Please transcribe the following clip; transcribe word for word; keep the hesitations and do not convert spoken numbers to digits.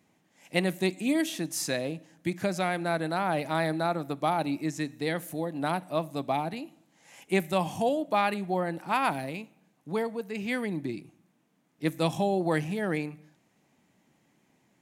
And if the ear should say, because I am not an eye, I am not of the body, is it therefore not of the body? If the whole body were an eye, where would the hearing be? If the whole were hearing,